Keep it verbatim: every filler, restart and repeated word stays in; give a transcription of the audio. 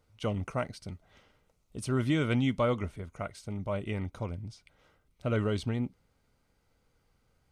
John Craxton. It's a review of a new biography of Craxton by Ian Collins. Hello, Rosemary.